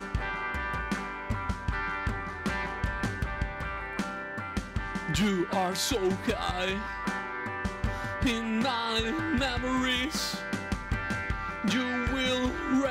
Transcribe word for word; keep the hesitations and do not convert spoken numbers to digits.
You are so high in my memories. You will